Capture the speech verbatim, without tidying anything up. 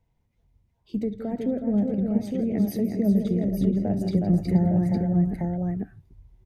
He did graduate work in history and sociology at the University of North Carolina.